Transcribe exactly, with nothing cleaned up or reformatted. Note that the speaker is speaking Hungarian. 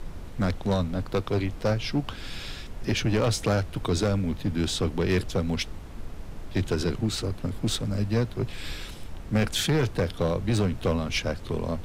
van megtakarításuk, és ugye azt láttuk az elmúlt időszakban, értve most kétezer-húszat meg huszonegyet, hogy mert féltek a bizonytalanságtól, a